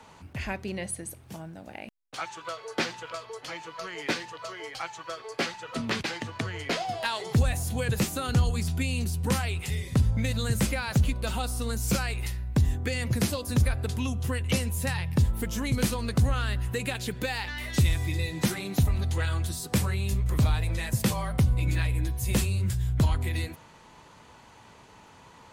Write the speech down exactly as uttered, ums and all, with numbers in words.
Happiness is on the way. Out west where the sun always beams bright, Midland skies keep the hustle in sight. BAM Consultants got the blueprint intact. For dreamers on the grind, they got your back. Championing dreams from the ground to supreme, providing that spark, igniting the team, marketing.